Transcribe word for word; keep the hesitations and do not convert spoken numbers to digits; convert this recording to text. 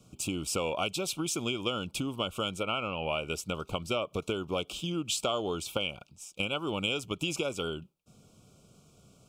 too. So I just recently learned, two of my friends, and I don't know why this never comes up, but they're like huge Star Wars fans, and everyone is, but these guys are